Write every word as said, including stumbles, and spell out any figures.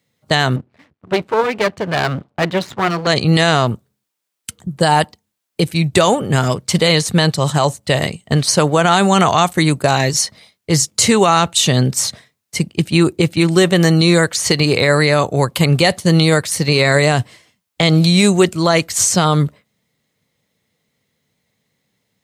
them. Before we get to them, I just want to let you know that if you don't know, today is Mental Health Day. And so what I want to offer you guys is two options. To, if you if you live in the New York City area or can get to the New York City area and you would like some